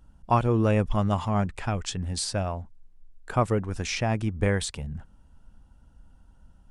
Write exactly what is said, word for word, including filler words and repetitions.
Otto lay upon the hard couch in his cell, covered with a shaggy bearskin.